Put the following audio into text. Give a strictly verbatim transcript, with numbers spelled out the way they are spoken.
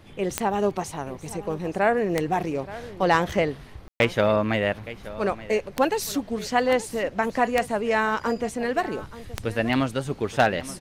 el sábado pasado, que se concentraron en el barrio. Hola, Ángel. Bueno, eh, ¿cuántas sucursales bancarias había antes en el barrio? Pues teníamos dos sucursales.